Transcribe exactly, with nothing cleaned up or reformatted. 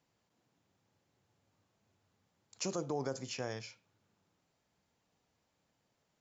че так долго отвечаешь